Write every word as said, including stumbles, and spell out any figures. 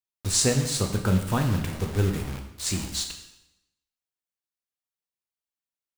The sense of the confinement of the building ceased.